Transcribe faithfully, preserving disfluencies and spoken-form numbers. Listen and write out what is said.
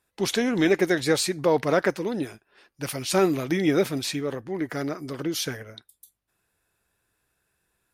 Posteriorment aquest exèrcit va operar a Catalunya, defensant la línia defensiva republicana del riu Segre.